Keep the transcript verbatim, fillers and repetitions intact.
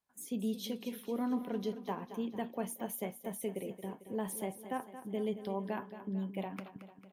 Si dice che furono progettati da questa setta segreta, la setta delle Toga Nigra.